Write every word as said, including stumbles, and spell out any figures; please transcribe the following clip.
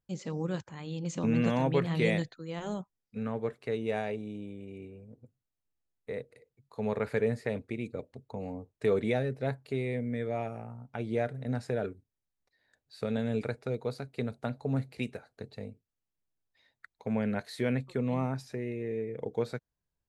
¿Y seguro hasta ahí en ese momento No también habiendo porque, estudiado? no porque ahí hay eh, como referencia empírica, pu- como teoría detrás que me va a guiar en hacer algo. Son en el resto de cosas que no están como escritas, ¿cachai? Como en acciones que uno Ok. hace o cosas